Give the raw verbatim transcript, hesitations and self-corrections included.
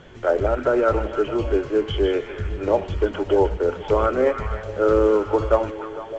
Thailanda, iar un sejur de zece nopți pentru două persoane uh, costa un